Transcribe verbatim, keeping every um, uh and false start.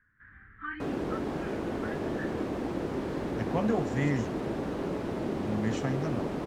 Aí quando eu vejo, não mexo ainda não.